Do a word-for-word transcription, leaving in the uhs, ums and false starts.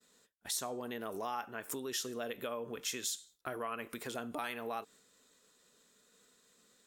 I saw one in a lot and I foolishly let it go, which is ironic because I'm buying a lot.